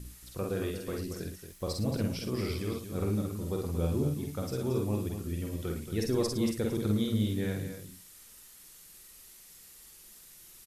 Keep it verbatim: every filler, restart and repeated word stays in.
продали эти позиции. Посмотрим, что же ждет рынок в этом году, и в конце года, может быть, подведем итоги. Если у вас есть какое-то мнение или